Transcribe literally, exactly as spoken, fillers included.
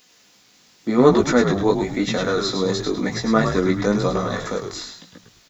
we want to try to work with each other so as to maximise the returns on our efforts